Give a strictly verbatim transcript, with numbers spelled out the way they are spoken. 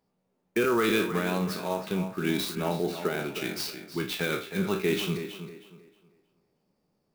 Iterated rounds often produce novel strategies, which have implications